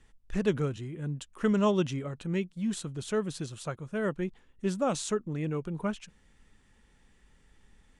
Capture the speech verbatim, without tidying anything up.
pedagogy and criminology are to make use of the services of psychotherapy is thus certainly an open question.